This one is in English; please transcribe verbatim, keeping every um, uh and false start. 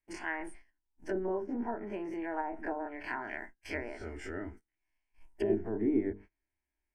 times, the most important things in your life go on your calendar, period. So true. And for me,